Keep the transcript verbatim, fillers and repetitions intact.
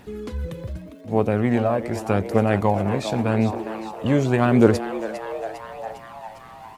What I really like is that when I go on a mission, then usually I'm the